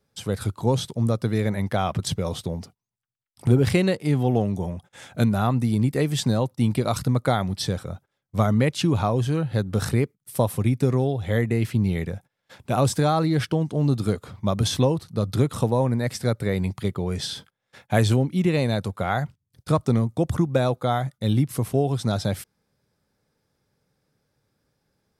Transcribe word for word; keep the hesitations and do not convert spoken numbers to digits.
werd gecrossed omdat er weer een N K op het spel stond. We beginnen in Wollongong, een naam die je niet even snel tien keer achter elkaar moet zeggen, waar Matthew Hauser het begrip favoriete rol herdefinieerde. De Australiër stond onder druk, maar besloot dat druk gewoon een extra trainingprikkel is. Hij zwom iedereen uit elkaar, trapte een kopgroep bij elkaar en liep vervolgens naar zijn